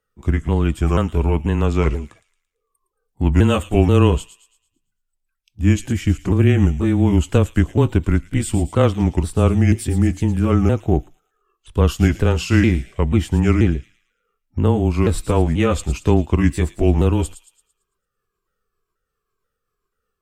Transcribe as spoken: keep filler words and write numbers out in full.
— крикнул лейтенант ротный Назаренко. Глубина в полный рост. Действующий в то время боевой устав пехоты предписывал каждому красноармейцу иметь индивидуальный окоп. Сплошные траншеи обычно не рыли. Но уже стало ясно, что укрытие в полный рост